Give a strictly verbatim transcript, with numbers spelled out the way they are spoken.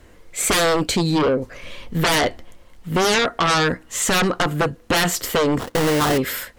saying to you that there are some of the best things in life